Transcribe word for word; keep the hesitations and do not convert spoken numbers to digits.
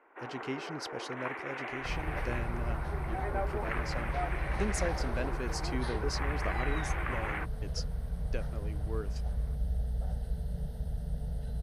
education, especially medical education, then uh, you know, providing some insights and benefits to the listeners, the audience, then it's definitely worth